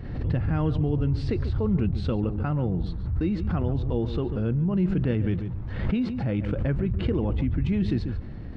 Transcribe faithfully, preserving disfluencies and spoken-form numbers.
to house more than six hundred solar panels. These panels also earn money for David. He's paid for every kilowatt he produces,